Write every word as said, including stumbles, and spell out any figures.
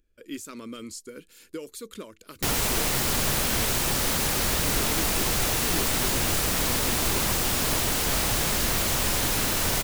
i samma mönster. Det är också klart att